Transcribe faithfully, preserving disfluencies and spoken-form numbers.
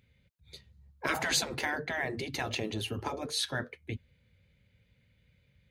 After some character and detail changes, Republic's script became